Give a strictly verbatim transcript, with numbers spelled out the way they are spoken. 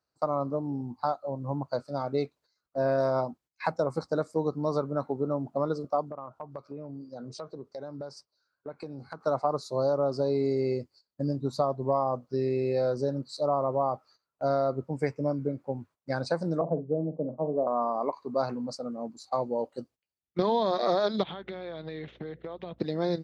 فعلًا عندهم حق وإن هم خايفين عليك، آآ حتى لو في اختلاف في وجهة النظر بينك وبينهم، كمان لازم تعبّر عن حُبّك ليهم، يعني مش شرط بالكلام بس، لكن حتى الأفعال الصغيّرة زي إن أنتم تساعدوا بعض، آه، زي إن أنتم تسألوا على بعض، آآ بيكون في اهتمام بينكم، يعني شايف إن الواحد إزاي ممكن يحافظ على علاقته بأهله مثلًا أو بأصحابه أو كده؟ إن هو أقل حاجة يعني في في أضعف الإيمان